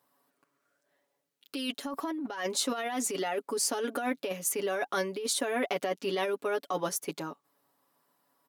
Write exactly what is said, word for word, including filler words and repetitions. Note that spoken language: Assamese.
তীৰ্থখন বাঞ্চৱাৰা জিলাৰ কুশলগড় তেহছিলৰ অন্দেশ্বৰৰ এটা টিলাৰ ওপৰত অৱস্থিত।